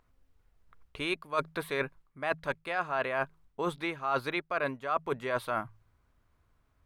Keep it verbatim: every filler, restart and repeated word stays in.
ਠੀਕ ਵਕਤ ਸਿਰ ਮੈਂ ਥੱਕਿਆ-ਹਾਰਿਆ ਉਸ ਦੀ ਹਾਜ਼ਰੀ ਭਰਨ ਜਾ ਪੁੱਜਿਆ ਸਾਂ.